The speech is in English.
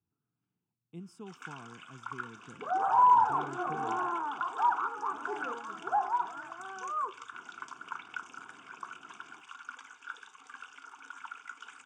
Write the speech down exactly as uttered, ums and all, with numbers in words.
Insofar as they are good, they are good.